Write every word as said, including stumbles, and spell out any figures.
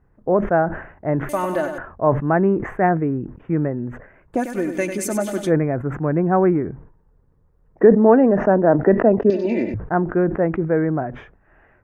author and founder of Money Savvy Humans. Catherine, thank you so much for joining us this morning. How are you? Good morning, Asanda. I'm good, thank you. And you? I'm good, thank you very much.